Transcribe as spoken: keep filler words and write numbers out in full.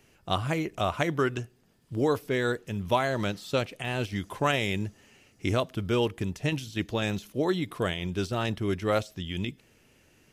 a, hy- a hybrid warfare environment such as Ukraine. He helped to build contingency plans for Ukraine designed to address the unique